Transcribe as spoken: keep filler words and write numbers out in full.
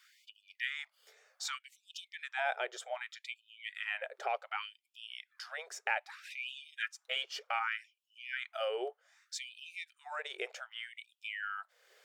day. So before we jump into that, I just wanted to take a moment and talk about the drinks at Hiyo. That's H I Y O. So I have already interviewed their